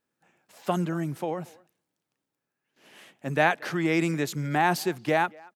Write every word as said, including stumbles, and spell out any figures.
thundering forth. And that creating this massive gap